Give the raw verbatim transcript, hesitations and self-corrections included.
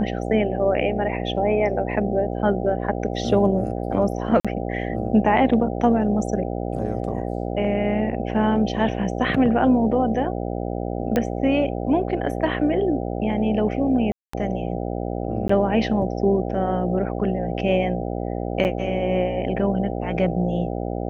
شخصية اللي هو ايه مرحة شوية، اللي بحب تهزر حتى في الشغل مم. انا واصحابي. مم. انت عارف بقى الطبع المصري. ايوه طبعا. إيه فمش عارفة هستحمل بقى الموضوع ده، بس ممكن استحمل يعني لو في مميزات تانية، مم. لو عايشة مبسوطة بروح كل مكان، إيه الجو هناك عجبني،